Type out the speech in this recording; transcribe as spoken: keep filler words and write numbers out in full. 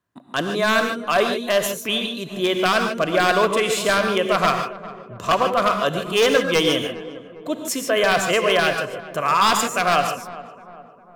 अन्यान् I S P इत्येतान् पर्यालोचयिष्यामि यतः भवतः अधिकेन व्ययेन, कुत्सितया सेवया च त्रासितः अस्मि।